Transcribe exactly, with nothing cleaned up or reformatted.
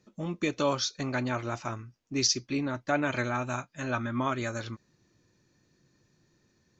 un pietós enganyar la fam, disciplina tan arrelada en la memòria dels morts.